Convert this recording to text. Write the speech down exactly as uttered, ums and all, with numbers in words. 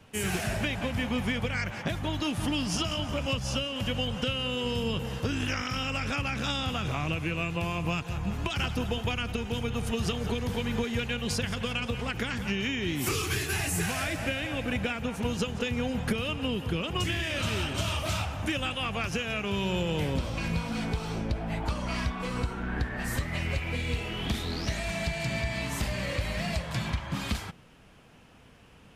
Vem comigo vibrar, é gol do Flusão, promoção de montão. Rala, rala, rala, rala Vila Nova. Barato bom, barato bom, é do Flusão. Coro como em Goiânia, no Serra Dourado, placar de Fluminense. Vai bem, obrigado, Flusão tem um cano, cano nele. Vila Nova zero.